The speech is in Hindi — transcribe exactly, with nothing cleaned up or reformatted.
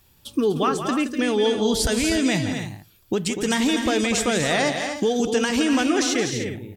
वास्तविक में वो वो शरीर में है, वो जितना ही परमेश्वर है वो उतना ही मनुष्य भी है।